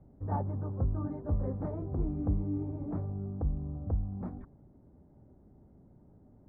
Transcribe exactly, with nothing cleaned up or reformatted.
Cidade do futuro e do presente.